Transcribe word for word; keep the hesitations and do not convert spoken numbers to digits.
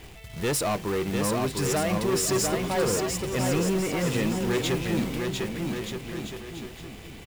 This operating this mode was designed to assist the pilot in making the engine reach a peak.